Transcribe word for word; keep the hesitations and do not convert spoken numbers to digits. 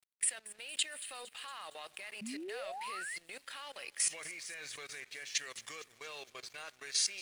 some major faux pas while getting to know his new colleagues. What he says was a gesture of goodwill was not received